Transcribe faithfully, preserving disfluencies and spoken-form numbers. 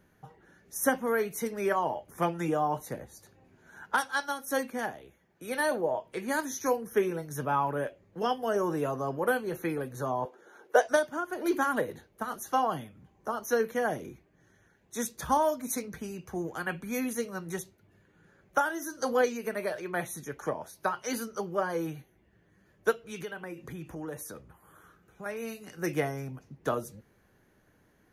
separating the art from the artist. And, and that's okay. You know what? If you have strong feelings about it, one way or the other, whatever your feelings are, they're, they're perfectly valid. That's fine. That's okay. Just targeting people and abusing them, just... that isn't the way you're going to get your message across. That isn't the way that you're going to make people listen. Playing the game doesn't.